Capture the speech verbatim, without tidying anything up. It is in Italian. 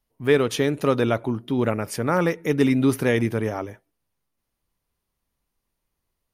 vero centro della cultura nazionale e dell'industria editoriale.